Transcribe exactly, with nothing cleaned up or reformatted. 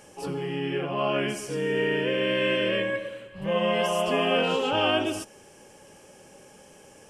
To thee I sing, be still and